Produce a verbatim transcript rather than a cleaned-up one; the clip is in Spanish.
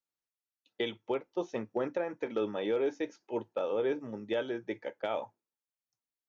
El puerto se encuentra entre los mayores exportadores mundiales de cacao.